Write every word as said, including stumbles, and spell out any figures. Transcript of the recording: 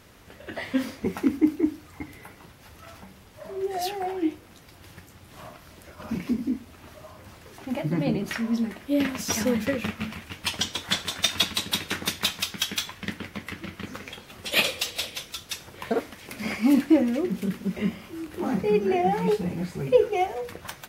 Is this recording? Can get them in and see who's like, yes, see fish. Hello. Hello. Hello.